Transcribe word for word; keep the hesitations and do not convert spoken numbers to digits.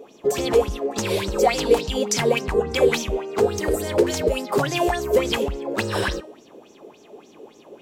Jaile itale kudeli, tuze mbele nkole ya mbele.